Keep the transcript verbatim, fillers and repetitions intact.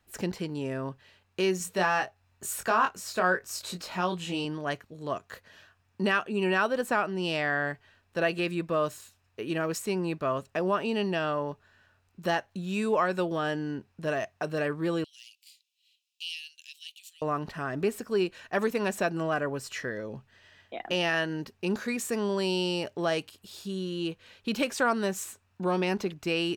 let's continue, is that Scott starts to tell Jean, like, look, now, you know, now that it's out in the air that I gave you both, you know, I was seeing you both, I want you to know that you are the one that I, that I really like. And I've liked you for a long time. Basically, everything I said in the letter was true. Yeah. And increasingly, like, he, he takes her on this romantic date